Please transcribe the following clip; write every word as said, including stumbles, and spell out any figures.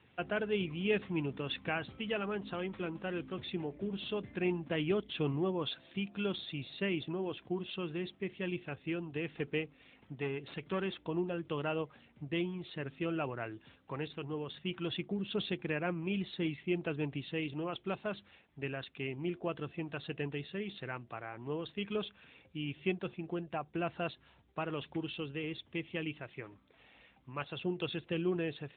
La tarde y diez minutos. Castilla-La Mancha va a implantar el próximo curso treinta y ocho nuevos ciclos y seis nuevos cursos de especialización de F P de sectores con un alto grado de inserción laboral. Con estos nuevos ciclos y cursos se crearán mil seiscientas veintiséis nuevas plazas, de las que mil cuatrocientas setenta y seis serán para nuevos ciclos y ciento cincuenta plazas para los cursos de especialización. Más asuntos. Este lunes